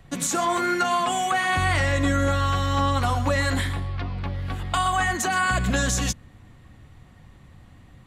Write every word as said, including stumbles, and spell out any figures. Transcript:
Don't know when you're on a win, or when darkness is